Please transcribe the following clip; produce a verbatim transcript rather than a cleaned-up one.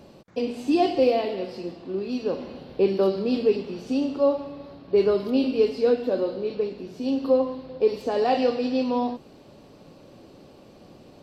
En siete años, incluido el dos mil veinticinco, de dos mil dieciocho a dos mil veinticinco, el salario mínimo